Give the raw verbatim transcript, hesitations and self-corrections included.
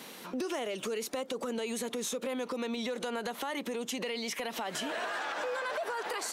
Dov'era il tuo rispetto quando hai usato il suo premio come miglior donna d'affari per uccidere gli scarafaggi? Non avevo altra